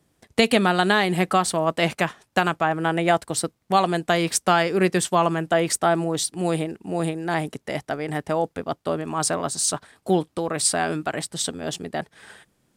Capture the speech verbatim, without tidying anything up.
tekemällä näin he kasvavat ehkä tänä päivänä ne jatkossa valmentajiksi tai yritysvalmentajiksi tai muihin, muihin näihinkin tehtäviin, että he oppivat toimimaan sellaisessa kulttuurissa ja ympäristössä myös, miten,